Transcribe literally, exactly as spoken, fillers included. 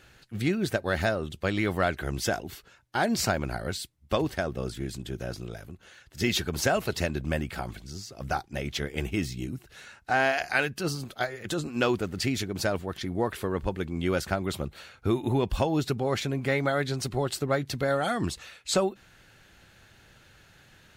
Views that were held by Leo Varadkar himself and Simon Harris both held those views in two thousand eleven. The Taoiseach himself attended many conferences of that nature in his youth. Uh, and it doesn't it doesn't note that the Taoiseach himself actually worked for a Republican U S congressman who, who opposed abortion and gay marriage and supports the right to bear arms. So